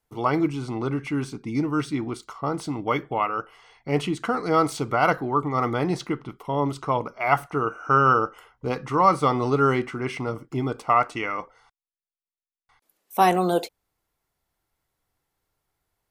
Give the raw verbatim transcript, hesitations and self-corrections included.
of Languages and Literatures at the University of Wisconsin-Whitewater, and she's currently on sabbatical working on a manuscript of poems called After Her that draws on the literary tradition of imitatio. Final note.